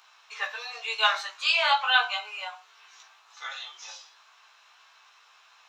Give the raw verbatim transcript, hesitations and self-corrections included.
ਸਤਨ ਜੀ ਗੱਲ ਸੱਚੀ ਆ ਭਰਾ ਕਹਿੰਦੀ ਆ